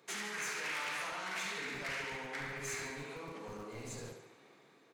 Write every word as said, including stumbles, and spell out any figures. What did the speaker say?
Si chiama Falange, dedicato a un professore amico, bolognese.